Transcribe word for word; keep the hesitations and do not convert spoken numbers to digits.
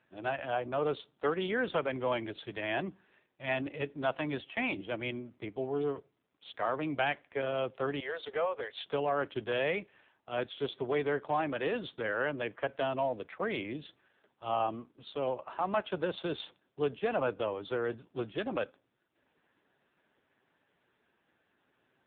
And I, I noticed thirty years I've been going to Sudan, and it nothing has changed. I mean, people were starving back uh, thirty years ago. They still are today. Uh, it's just the way their climate is there, and they've cut down all the trees. Um, so how much of this is legitimate, though? Is there a legitimate